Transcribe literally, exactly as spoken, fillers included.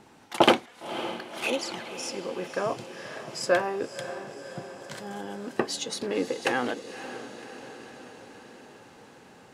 Okay, so you can see what we've got. So um, let's just move it down a